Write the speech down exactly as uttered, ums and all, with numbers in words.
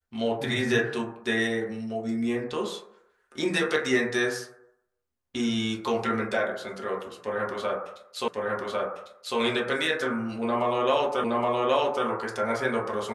motriz de, tu, de movimientos independientes y complementarios, entre otros. Por ejemplo, o sea, son, por ejemplo, o sea, son independientes una mano de la otra, una mano de la otra, lo que están haciendo, pero son